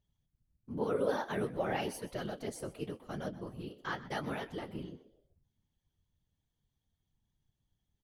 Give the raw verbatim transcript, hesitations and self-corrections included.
বৰুৱা আৰু বৰাই চোতালতে চকী দুখনত বহি আড্ডা মৰাত লাগিল।